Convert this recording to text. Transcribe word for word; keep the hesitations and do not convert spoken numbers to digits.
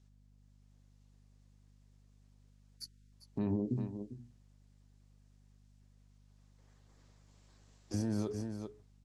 Hı hı. Hı hı. Dizi,